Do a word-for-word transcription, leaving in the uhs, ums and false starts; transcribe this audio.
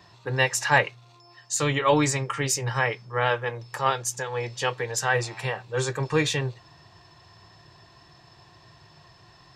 the next height. So you're always increasing height rather than constantly jumping as high as you can. There's a completion